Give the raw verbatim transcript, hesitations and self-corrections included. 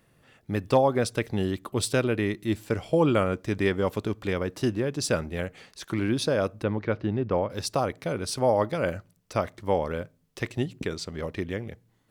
Med dagens teknik och ställer det i förhållande till det vi har fått uppleva i tidigare decennier, skulle du säga att demokratin idag är starkare eller svagare tack vare tekniken som vi har tillgänglig?